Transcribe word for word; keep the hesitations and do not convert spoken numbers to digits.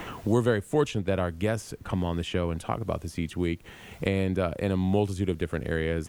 We're very fortunate that our guests come on the show and talk about this each week, and uh, in a multitude of different areas.